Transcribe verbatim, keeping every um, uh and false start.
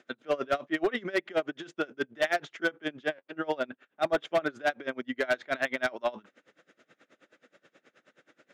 in Philadelphia. What do you make of just the, the dad's trip in general, and how much fun has that been with you guys kind of hanging out with all the